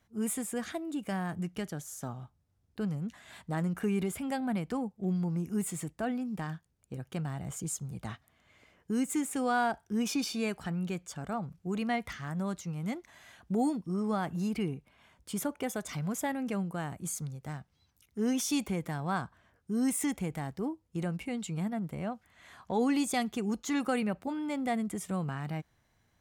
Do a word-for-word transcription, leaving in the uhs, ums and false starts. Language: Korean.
으스스 한기가 느껴졌어. 또는 나는 그 일을 생각만 해도 온몸이 으스스 떨린다. 이렇게 말할 수 있습니다. 으스스와 으시시의 관계처럼 우리말 단어 중에는 모음 으와 이를 뒤섞여서 잘못 사는 경우가 있습니다. 으시되다와 으스되다도 이런 표현 중에 하나인데요. 어울리지 않게 우쭐거리며 뽐낸다는 뜻으로 말할